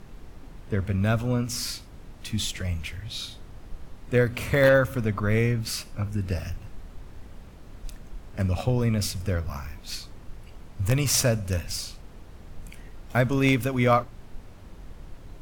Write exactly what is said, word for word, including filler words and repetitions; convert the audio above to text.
their benevolence to strangers, their care for the graves of the dead, and the holiness of their lives. Then he said this, I believe that we ought